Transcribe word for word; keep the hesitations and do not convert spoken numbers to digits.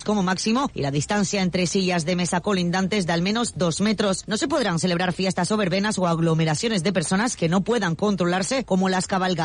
como máximo y la distancia entre sillas de mesa colindantes de al menos dos metros. No se podrán celebrar fiestas o verbenas o aglomeraciones de personas que no puedan controlarse, como las cabalgatas